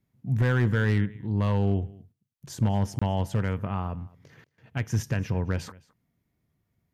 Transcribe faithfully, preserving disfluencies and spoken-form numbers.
very, very low, small, small sort of um, existential risk